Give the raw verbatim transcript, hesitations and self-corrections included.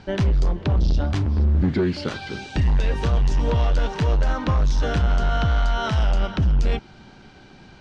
نمیخوام پاشم دیجی سجاد بذار تو حال خودم باشم